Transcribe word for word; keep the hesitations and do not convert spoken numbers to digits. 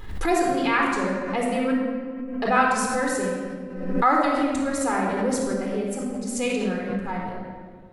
Presently after, as they were about dispersing, Arthur came to her side and whispered that he had something to say to her in private.